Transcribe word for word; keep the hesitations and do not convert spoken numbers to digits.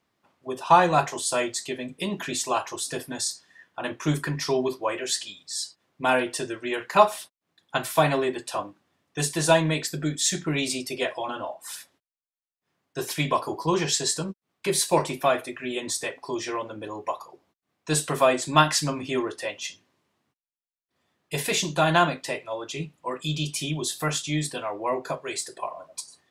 with high lateral sides giving increased lateral stiffness and improved control with wider skis. Married to the rear cuff, and finally the tongue. This design makes the boot super easy to get on and off. The three buckle closure system gives forty-five degree instep closure on the middle buckle. This provides maximum heel retention. Efficient Dynamic Technology, or E D T, was first used in our World Cup race department.